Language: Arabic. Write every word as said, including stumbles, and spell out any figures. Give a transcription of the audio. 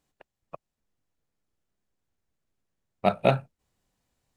لأ.